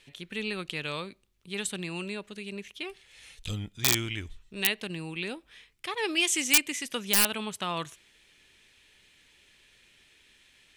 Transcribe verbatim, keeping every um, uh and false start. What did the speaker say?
Εκεί πριν λίγο καιρό, γύρω στον Ιούνιο, πότε γεννήθηκε? Τον δύο Ιουλίου. Ναι, τον Ιούλιο. Κάναμε μια συζήτηση στο διάδρομο στα Όρθ.